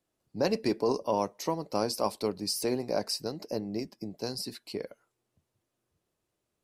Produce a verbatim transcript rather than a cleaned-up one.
Many people are traumatized after this sailing accident and need intensive care.